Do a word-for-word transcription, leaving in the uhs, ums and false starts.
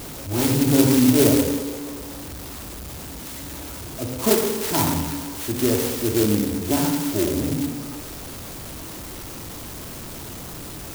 When he wasn't here. A quick count suggests that in that form,